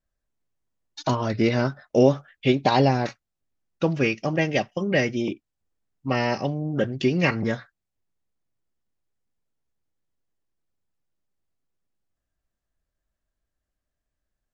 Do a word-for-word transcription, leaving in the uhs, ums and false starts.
Ờ vậy hả? Ủa, hiện tại là công việc ông đang gặp vấn đề gì mà ông định chuyển ngành vậy?